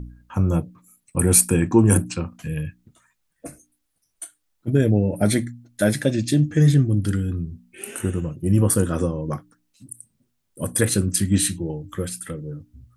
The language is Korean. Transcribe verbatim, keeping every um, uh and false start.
한낱 어렸을 때의 꿈이었죠. 예. 근데 뭐 아직 아직까지 찐팬이신 분들은 그래도 막 유니버설 가서 막 어트랙션 즐기시고 그러시더라고요.